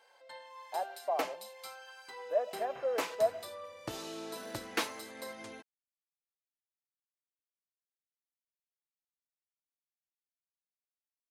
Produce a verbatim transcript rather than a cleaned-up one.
At bottom, their temper is set.